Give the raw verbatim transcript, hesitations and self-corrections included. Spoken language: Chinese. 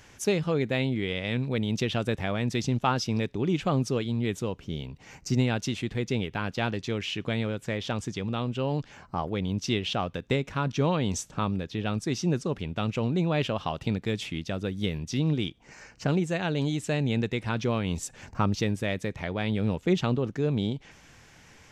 最后一个单元为您介绍在台湾最新发行的独立创作音乐作品。今天要继续推荐给大家的就是关于在上次节目当中啊为您介绍的 Decca Joins 他们的这张最新的作品当中另外一首好听的歌曲叫做眼睛里。成立在二零一三年的 Decca Joins 他们现在在台湾拥有非常多的歌迷。